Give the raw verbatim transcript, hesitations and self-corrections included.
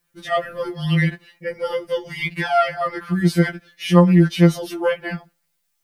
The job you really wanted, and the, the lead guy on the crew said, show me your chisels right now.